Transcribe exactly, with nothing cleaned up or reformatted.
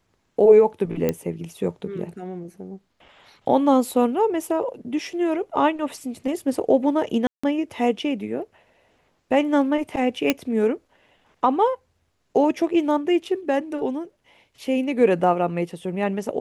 O yoktu bile, sevgilisi yoktu Hı, bile. tamam o zaman. Ondan sonra mesela düşünüyorum, aynı ofisin içindeyiz. Mesela o buna inanmayı tercih ediyor. Ben inanmayı tercih etmiyorum. Ama o çok inandığı için ben de onun şeyine göre davranmaya çalışıyorum. Yani mesela